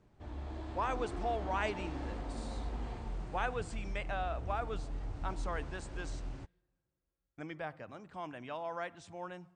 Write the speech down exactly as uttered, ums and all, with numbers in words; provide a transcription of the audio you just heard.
Why was Paul writing this? Why was he, uh, why was, I'm sorry, this, this, let me back up. Let me calm down. Y'all all right this morning?